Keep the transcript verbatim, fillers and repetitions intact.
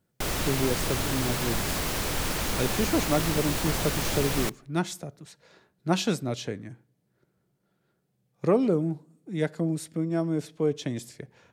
Próbuję stabilny na długo. Ale przyszłość magii warunkuje status czarodziejów. Nasz status, nasze znaczenie. Rolę, jaką spełniamy w społeczeństwie.